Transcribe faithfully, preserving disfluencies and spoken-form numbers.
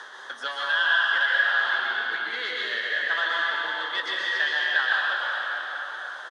zona irragazzi, quindi eh, cavalli comunque piacere, c'è